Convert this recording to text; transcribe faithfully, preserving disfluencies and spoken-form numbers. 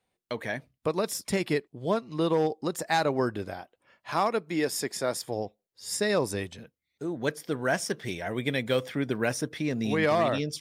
Okay. But let's take it one little, let's add a word to that. How to be a successful sales agent. Ooh, what's the recipe? Are we going to go through the recipe and the we ingredients are.